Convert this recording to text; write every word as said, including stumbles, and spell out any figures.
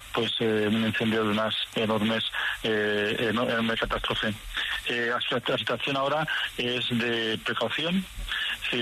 pues eh, un incendio de unas enormes, eh, enorme catástrofe. Eh, la situación ahora es de precaución.